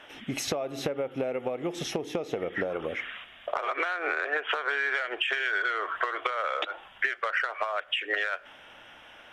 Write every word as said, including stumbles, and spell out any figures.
iqtisadi səbəbləri var, yoxsa sosial səbəbləri var? Mən hesab edirəm ki, burada birbaşa hakimiyyət